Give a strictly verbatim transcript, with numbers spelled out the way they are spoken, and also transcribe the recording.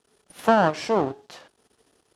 farsot